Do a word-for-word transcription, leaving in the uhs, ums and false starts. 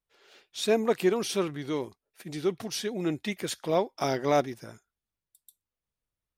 Sembla que era un servidor, fins i tot potser un antic esclau a Aglàbida.